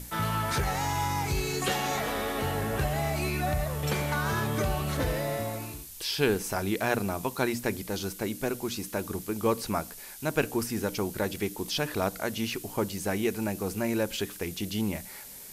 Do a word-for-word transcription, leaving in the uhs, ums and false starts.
trzy. Sali Erna, wokalista, gitarzysta i perkusista grupy Godsmack. Na perkusji zaczął grać w wieku trzech lat, a dziś uchodzi za jednego z najlepszych w tej dziedzinie.